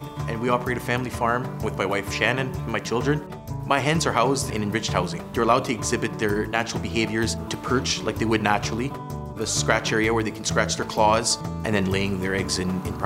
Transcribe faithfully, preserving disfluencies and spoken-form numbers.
And we operate a family farm with my wife Shannon and my children. My hens are housed in enriched housing. They're allowed to exhibit their natural behaviors, to perch like they would naturally. The scratch area where they can scratch their claws, and then laying their eggs in, in